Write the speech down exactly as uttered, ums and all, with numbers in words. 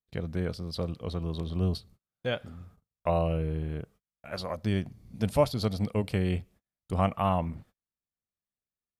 sker der det, og så, så, og således og således. Ja. Og øh, altså, det, den første, så er det sådan, okay, du har en arm,